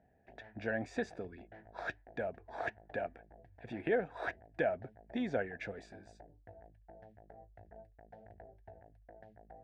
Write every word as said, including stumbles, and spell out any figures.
During systole, dub, dub. If you hear dub, these are your choices.